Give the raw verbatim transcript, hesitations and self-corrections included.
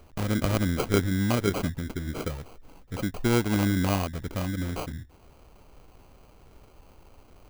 Adam Adam heard his mother thinking to himself, as he stood and nodded at the combination.